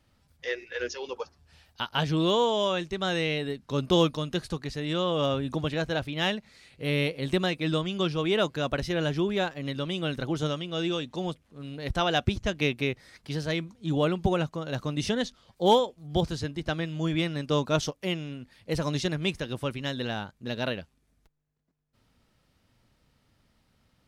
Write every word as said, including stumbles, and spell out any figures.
en, en el segundo puesto. ¿Ayudó el tema de, de, con todo el contexto que se dio y cómo llegaste a la final, eh, el tema de que el domingo lloviera o que apareciera la lluvia en el domingo, en el transcurso del domingo, digo, y cómo estaba la pista, que, que quizás ahí igualó un poco las, las condiciones, o vos te sentís también muy bien en todo caso en esas condiciones mixtas que fue el final de la, de la carrera?